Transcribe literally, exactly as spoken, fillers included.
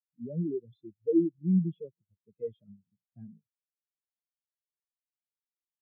young leadership, they really show sophistication with families.